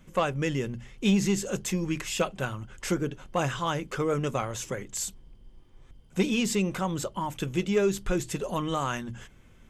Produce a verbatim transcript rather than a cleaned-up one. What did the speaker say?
five million eases a two-week shutdown triggered by high coronavirus rates. The easing comes after videos posted online